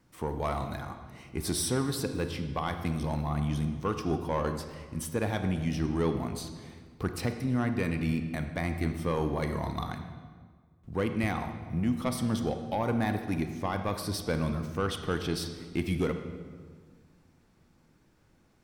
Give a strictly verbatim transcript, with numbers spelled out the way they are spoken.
for a while now. It's a service that lets you buy things online using virtual cards instead of having to use your real ones, protecting your identity and bank info while you're online. Right now, new customers will automatically get five bucks to spend on their first purchase if you go to